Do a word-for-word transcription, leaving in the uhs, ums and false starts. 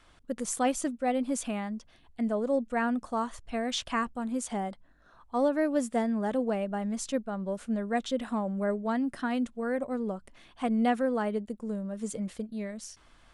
With the slice of bread in his hand and the little brown cloth parish cap on his head, Oliver was then led away by Mister Bumble from the wretched home where one kind word or look had never lighted the gloom of his infant years.